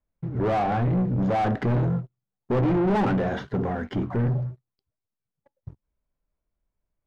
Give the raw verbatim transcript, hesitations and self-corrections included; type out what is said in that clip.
Rye, vodka. What do you want? Asked the barkeeper.